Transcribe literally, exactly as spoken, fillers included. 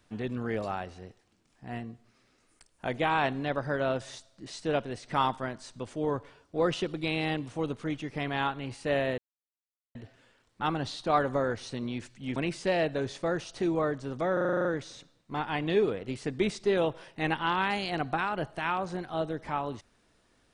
and didn't realize it. And a guy I'd never heard of st- stood up at this conference before worship began, before the preacher came out, and he said, I'm going to start a verse. And you, you, when he said those first two words of the verse, my, I knew it. He said, be still, and I and about a thousand other college